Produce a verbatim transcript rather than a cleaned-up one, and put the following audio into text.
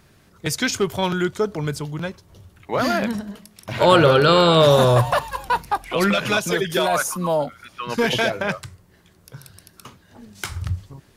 Est-ce que je peux prendre le code pour le mettre sur Goodnight? Ouais, ouais. Oh là là. On l'a placé, les gars. Classement.